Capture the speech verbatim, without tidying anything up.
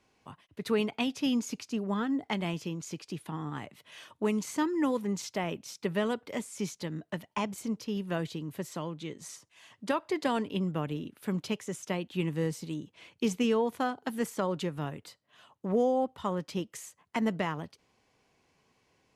between eighteen sixty-one and eighteen sixty-five, when some northern states developed a system of absentee voting for soldiers. Doctor Don Inbody from Texas State University is the author of The Soldier Vote: War, Politics and the Ballot.